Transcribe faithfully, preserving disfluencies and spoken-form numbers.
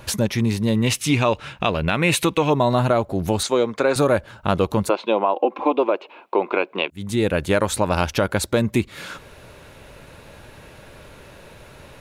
Snečiny z nej nestíhal, ale namiesto toho mal nahrávku vo svojom trezore a dokonca s ňou mal obchodovať, konkrétne vydierať Jaroslava Haščáka z Penty.